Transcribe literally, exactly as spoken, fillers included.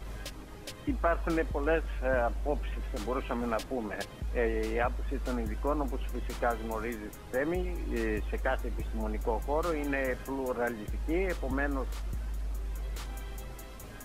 Υπάρχουν πολλές ε, απόψεις, θα μπορούσαμε να πούμε. Ε, η άποψη των ειδικών, όπως φυσικά γνωρίζει Θέμη, ε, σε κάθε επιστημονικό χώρο είναι πλουραλιστική, επομένως